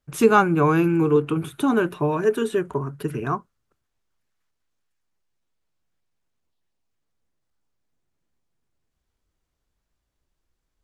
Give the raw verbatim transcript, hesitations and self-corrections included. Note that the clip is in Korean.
같이 간 여행으로 좀 추천을 더 해주실 것 같으세요?